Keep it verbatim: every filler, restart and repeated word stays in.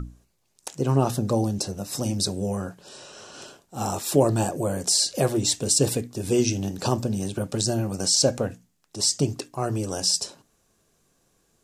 they don't often go into the Flames of War uh, format where it's every specific division and company is represented with a separate, distinct army list.